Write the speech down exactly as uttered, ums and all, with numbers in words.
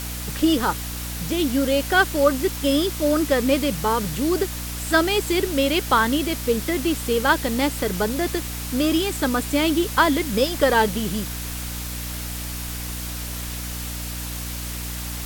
दुखी हा जे eureka foods केईं फोन करने दे बावजूद समें सिर मेरे पानी दे फिल्टर दी सेवा कन्नै सरबंधत मेरियें समस्याएं गी हल नेईं करा 'रदी ही।